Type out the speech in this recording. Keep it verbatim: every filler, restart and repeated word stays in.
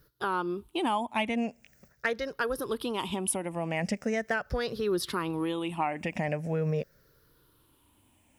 um, you know, I didn't, I didn't, I wasn't looking at him sort of romantically at that point. He was trying really hard to kind of woo me.